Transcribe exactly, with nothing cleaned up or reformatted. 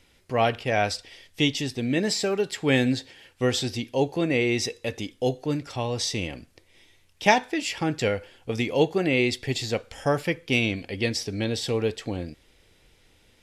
broadcast features the Minnesota Twins versus the Oakland A's at the Oakland Coliseum. Catfish Hunter of the Oakland A's pitches a perfect game against the Minnesota Twins.